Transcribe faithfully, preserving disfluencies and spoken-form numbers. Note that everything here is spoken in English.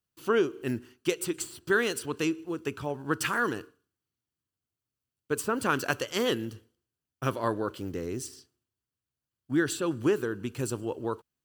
fruit and get to experience what they what they call retirement. But sometimes at the end of our working days, we are so withered because of what work